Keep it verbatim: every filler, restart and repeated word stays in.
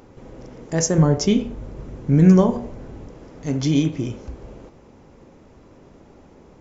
S M R T, MNLO, and G E P.